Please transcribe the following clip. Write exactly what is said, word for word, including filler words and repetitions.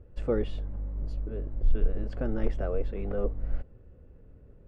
first. It's, it's, it's kind of nice that way, so you know